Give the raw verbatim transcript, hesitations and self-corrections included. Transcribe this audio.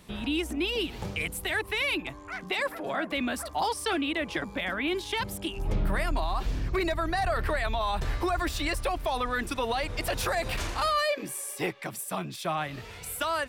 Beaties need. It's their thing. Therefore, they must also need a Gerberian Shepsky. Grandma? We never met our grandma. Whoever she is, don't follow her into the light. It's a trick. I'm sick of sunshine. Sun...